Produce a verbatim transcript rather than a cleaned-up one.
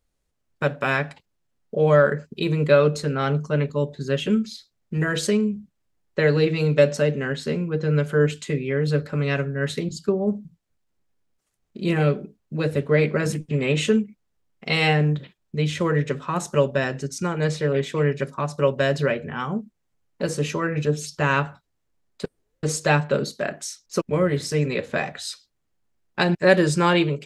cut back, or even go to non-clinical positions. Nursing, they're leaving bedside nursing within the first two years of coming out of nursing school, you know, with a great resignation and the shortage of hospital beds. It's not necessarily a shortage of hospital beds right now. It's a shortage of staff to staff those beds. So we're already seeing the effects. And that is not even